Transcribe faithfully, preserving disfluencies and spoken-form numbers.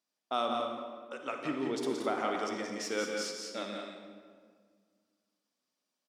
Um, like people always talk about how he doesn't get any service. Um,